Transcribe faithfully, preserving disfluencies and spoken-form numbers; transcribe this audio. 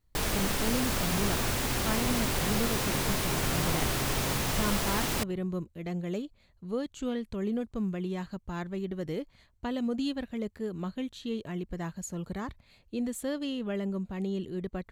என் மூலம் பயண அனுபவத்திற்கு செல்கின்றனர். தாம் பார்க்க விரும்பும் இடங்களை விர்ச்சுவல் தொழில்நுட்பம் வழியாக பார்வையிடுவது பல முதியவர்களுக்கு மகிழ்ச்சியை அளிப்பதாக சொல்கிறார் இந்த சேவையை வழங்கும் பணியில் ஈடுபட்டுள்ள